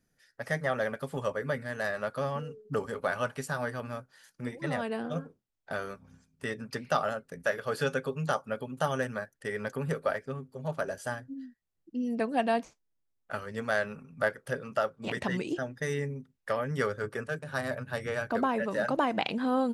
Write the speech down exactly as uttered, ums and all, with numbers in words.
Nó khác nhau là nó có phù hợp với mình hay là nó có đủ hiệu quả hơn cái sau hay không thôi. Tôi nghĩ Đúng cái nào rồi cũng đó. tốt. Ừ. Thì chứng tỏ là tại tại hồi xưa tôi cũng tập nó cũng to lên mà thì nó cũng hiệu quả, cũng, cũng không phải là sai. Ừ, đúng rồi đó. Ừ, nhưng mà bà th- tập Dạng thẩm pê tê mỹ. xong cái có nhiều thứ kiến thức hay hay ghê, Có kiểu bài vựng, chán. có bài bản hơn.